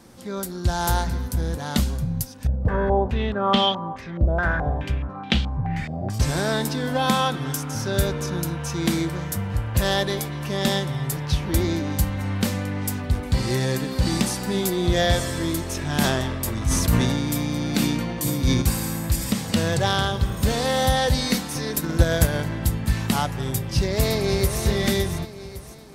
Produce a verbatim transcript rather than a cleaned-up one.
Your life, but I was holding on to mine. Turned your honest certainty with panic and retreat. Fear defeats me every time we speak. But I'm ready to learn. I've been chasing